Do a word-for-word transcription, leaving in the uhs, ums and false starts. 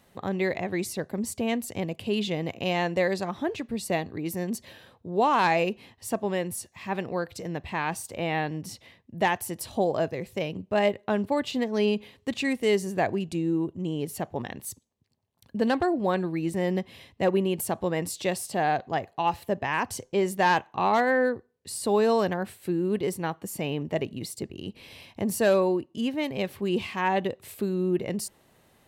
under every circumstance and occasion. And there's one hundred percent reasons why supplements haven't worked in the past, and that's its whole other thing. But unfortunately, the truth is, is that we do need supplements. The number one reason that we need supplements, just to like off the bat, is that our soil and our food is not the same that it used to be. And so even if we had food and